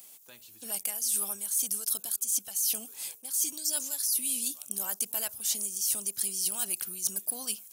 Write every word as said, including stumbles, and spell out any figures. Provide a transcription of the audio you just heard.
Vacas, je vous remercie de votre participation. Merci de nous avoir suivis. Ne ratez pas la prochaine édition des prévisions avec Louise McCauley.